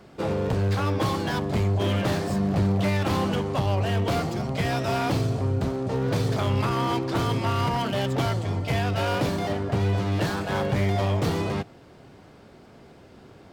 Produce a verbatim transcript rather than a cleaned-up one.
Come on now, people, let's get on the ball and work together. Come on, come on, let's work together. Now, now, people.